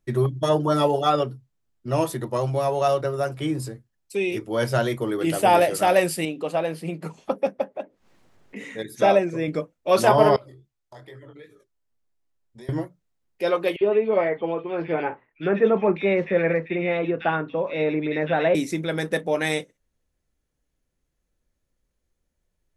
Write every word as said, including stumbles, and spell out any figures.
Si tú pagas un buen abogado, no, si tú pagas un buen abogado te dan quince y Sí. puedes salir con Y libertad sale, condicional. salen cinco, salen cinco. Salen Exacto. cinco. O sea, No, pero aquí dime. que lo que yo digo es, como tú mencionas, no entiendo por qué se le restringe a ellos tanto eliminar esa ley y simplemente pone